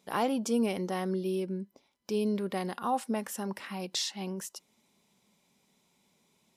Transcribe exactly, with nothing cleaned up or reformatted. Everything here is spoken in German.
All die Dinge in deinem Leben, denen du deine Aufmerksamkeit schenkst,